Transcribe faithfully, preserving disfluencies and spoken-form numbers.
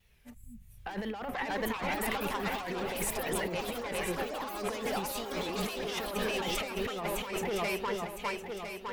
Uh, the lot of advertisers come from foreign investors, and they think that we are going to see a